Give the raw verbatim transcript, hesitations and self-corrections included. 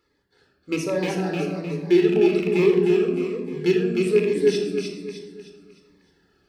Mesela benim orada gördüğüm bir müze müze